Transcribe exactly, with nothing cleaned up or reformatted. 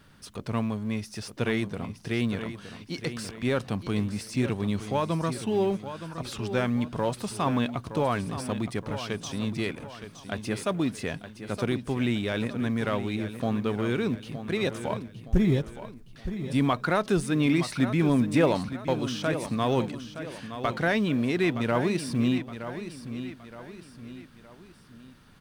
с которым мы вместе с трейдером, тренером и экспертом по инвестированию Фуадом Расуловым обсуждаем не просто самые актуальные события прошедшей недели, а те события, которые повлияли на мировые фондовые рынки. Привет, Фуад. Привет. Демократы занялись любимым делом — повышать налоги. По крайней мере, мировые СМИ